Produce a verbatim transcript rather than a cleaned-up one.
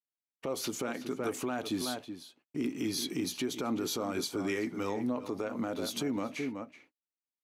Plus the fact that the flat is is is just undersized for the eight mil. Not that that matters too much.